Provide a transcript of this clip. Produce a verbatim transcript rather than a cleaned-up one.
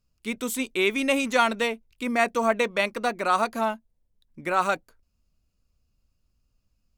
ਕੀ ਤੁਸੀਂ ਇਹ ਵੀ ਨਹੀਂ ਜਾਣਦੇ ਕਿ ਮੈਂ ਤੁਹਾਡੇ ਬੈਂਕ ਦਾ ਗ੍ਰਾਹਕ ਹਾਂ? ਗ੍ਰਾਹਕ